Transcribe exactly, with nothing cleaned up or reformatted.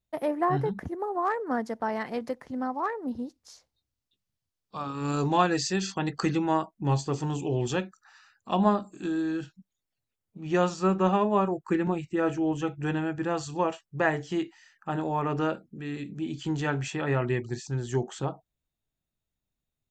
E, Hı Evlerde hı. klima var mı acaba? Yani evde klima var mı hiç? Eee, maalesef hani klima masrafınız olacak. Ama eee, yazda daha var. O klima ihtiyacı olacak döneme biraz var. Belki hani o arada bir, bir ikinci el bir şey ayarlayabilirsiniz yoksa.